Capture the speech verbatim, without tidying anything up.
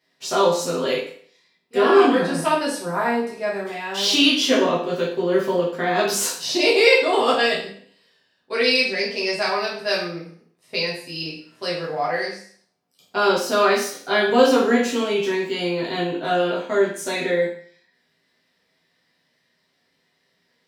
So, so like, go yeah, we're her. just on this ride together, man. She'd show up with a cooler full of crabs. She would. What are you drinking? Is that one of them fancy flavored waters? Uh, so I, I was originally drinking an uh, hard cider.